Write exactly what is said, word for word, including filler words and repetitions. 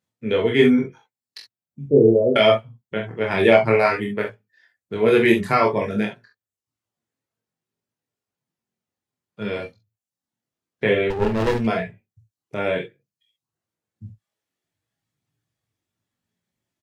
เดี๋ยวไปกิน โอ้โฮ ครับ ไป ไปหายาพารากินไป หรือว่าจะไปกินข้าวก่อนแล้วเนี่ย? เออ โอเค ไว้มาเล่นใหม่ ได้